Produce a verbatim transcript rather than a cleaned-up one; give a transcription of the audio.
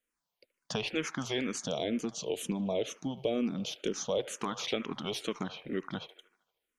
Technisch gesehen ist der Einsatz auf Normalspurbahnen in der Schweiz, Deutschland und Österreich möglich.